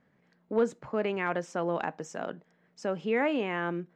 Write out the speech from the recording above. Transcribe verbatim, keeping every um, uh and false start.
was putting out a solo episode. So here I am